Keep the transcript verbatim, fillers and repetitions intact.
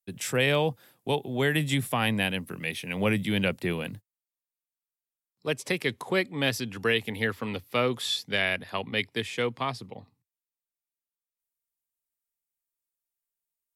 the trail. What, where did you find that information, and what did you end up doing? Let's take a quick message break and hear from the folks that help make this show possible.